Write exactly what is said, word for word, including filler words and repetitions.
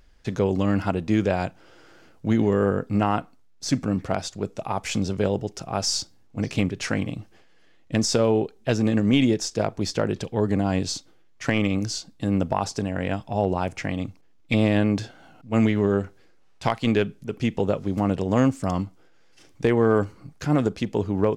to go learn how to do that, we were not super impressed with the options available to us when it came to training. And so as an intermediate step, we started to organize trainings in the Boston area, all live training. And when we were talking to the people that we wanted to learn from, they were kind of the people who wrote